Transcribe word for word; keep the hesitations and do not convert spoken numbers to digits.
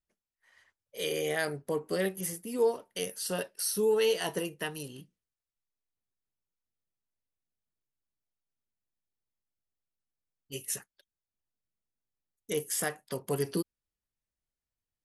Eh, por poder adquisitivo, eh, su- sube a treinta mil. Exacto, exacto, porque tú,